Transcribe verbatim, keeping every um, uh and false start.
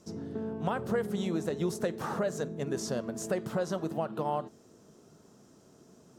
My prayer for you is that you'll stay present in this sermon. Stay present with what God